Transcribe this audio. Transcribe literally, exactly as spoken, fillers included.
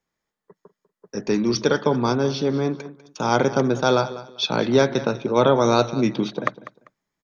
Eta industriako management zaharretan bezala, sariak eta zigorrak banantzen dituzte.